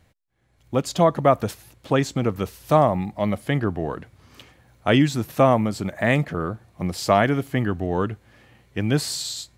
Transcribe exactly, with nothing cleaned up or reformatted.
Let's talk about the th placement of the thumb on the fingerboard. I use the thumb as an anchor on the side of the fingerboard in this